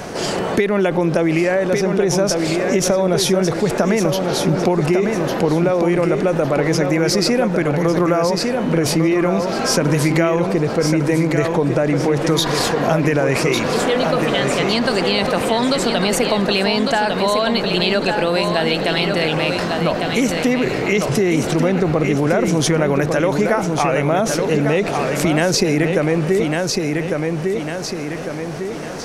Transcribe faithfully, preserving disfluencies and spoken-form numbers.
Pero en la contabilidad de las Pero empresas de esa donación empresas, les cuesta menos, porque menos, por un lado dieron la plata para que esa actividad se hicieran, pero por otro lado recibieron certificados que les permiten descontar impuestos ante la D G I. ¿Es el único financiamiento que tienen estos fondos o también se complementa con dinero que provenga directamente del M E C? No, este, este instrumento en particular funciona con esta lógica. Además, el M E C financia directamente, financia directamente, financia directamente